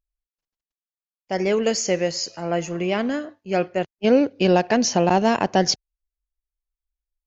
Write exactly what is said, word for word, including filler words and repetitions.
Talleu les cebes a la juliana i el pernil i la cansalada a talls petits.